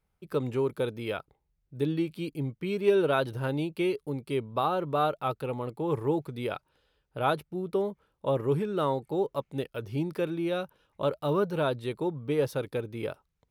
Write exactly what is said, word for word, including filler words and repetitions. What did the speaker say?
कमजोर कर दिया, दिल्ली की इम्पीरियल राजधानी के उनके बार बार आक्रमण को रोक दिया, राजपूतों और रोहिल्लाओं को अपने अधीन कर लिया और अवध राज्य को बेअसर कर दिया।